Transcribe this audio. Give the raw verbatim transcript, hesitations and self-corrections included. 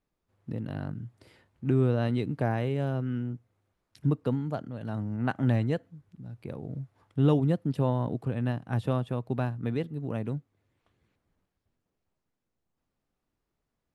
Nên là đưa ra những cái um, mức cấm vận gọi là nặng nề nhất và kiểu lâu nhất cho Ukraine, à cho cho Cuba. Mày biết cái vụ này đúng không?